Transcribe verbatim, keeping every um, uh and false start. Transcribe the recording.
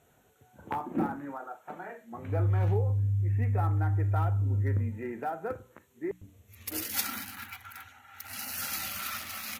आपका आने वाला समय मंगलमय हो, इसी कामना के साथ मुझे दीजिए इजाजत।